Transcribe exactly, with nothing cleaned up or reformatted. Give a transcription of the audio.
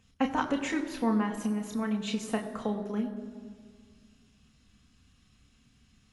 I thought the troops were massing this morning, she said coldly.